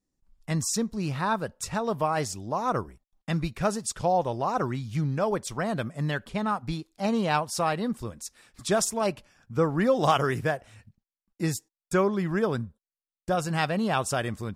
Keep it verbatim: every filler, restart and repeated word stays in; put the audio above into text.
and simply have a televised lottery. And because it's called a lottery, you know it's random and there cannot be any outside influence. Just like the real lottery that is totally real and doesn't have any outside influence.